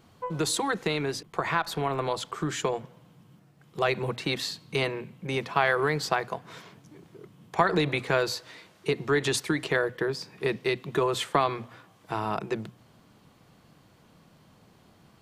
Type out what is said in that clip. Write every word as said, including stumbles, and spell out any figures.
The sword theme is perhaps one of the most crucial leitmotifs in the entire Ring cycle, partly because it bridges three characters. It, it goes from uh, the